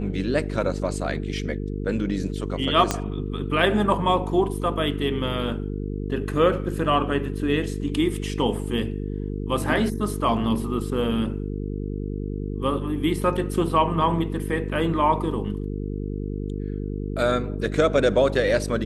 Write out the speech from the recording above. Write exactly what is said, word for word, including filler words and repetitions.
wie lecker das Wasser eigentlich schmeckt, wenn du diesen Zucker vergisst. Ja, bleiben wir noch mal kurz da bei dem, äh, der Körper verarbeitet zuerst die Giftstoffe. Was heißt das dann? Also das, äh, wie ist da der Zusammenhang mit der Fetteinlagerung? Ähm, der Körper, der baut ja erstmal die